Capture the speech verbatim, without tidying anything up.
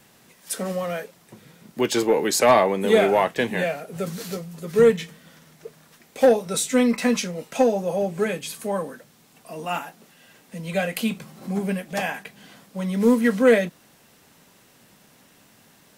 it's going to want to... Which is what we saw when yeah, we walked in here. Yeah, the, the, the bridge, pull, the string tension will pull the whole bridge forward a lot. And you got to keep moving it back. When you move your bridge,